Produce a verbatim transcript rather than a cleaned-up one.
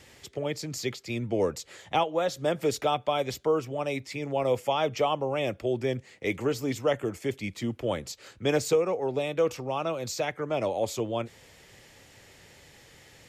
points and sixteen boards. Out west, Memphis got by the Spurs one eighteen one oh five. Ja Morant pulled in a Grizzlies record fifty-two points. Minnesota, Orlando, Toronto, and Sacramento also won